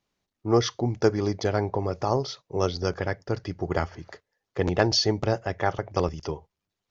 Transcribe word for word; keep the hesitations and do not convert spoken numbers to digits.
No es comptabilitzaran com a tals les de caràcter tipogràfic, que aniran sempre a càrrec de l'editor.